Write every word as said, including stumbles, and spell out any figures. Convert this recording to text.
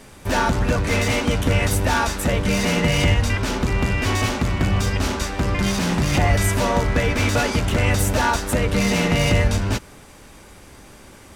Stop looking and you can't stop taking it in. Heads full, baby, but you can't stop taking it in.